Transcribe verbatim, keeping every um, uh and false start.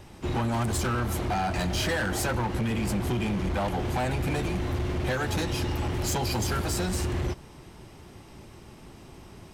Going on to serve uh, and chair several committees, including the Belleville Planning Committee, Heritage, Social Services,